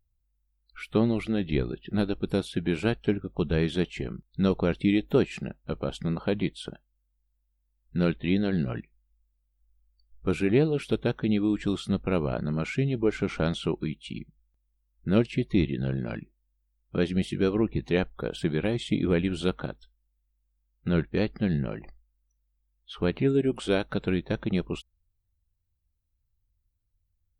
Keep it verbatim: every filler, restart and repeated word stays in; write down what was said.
Что нужно делать? Надо пытаться бежать, только куда и зачем. Но в квартире точно опасно находиться. ноль три ноль ноль. Пожалела, что так и не выучился на права. На машине больше шансов уйти. ноль четыре ноль ноль. Возьми себя в руки, тряпка, собирайся и вали в закат. ноль пять ноль ноль. Схватила рюкзак, который так и не опустил.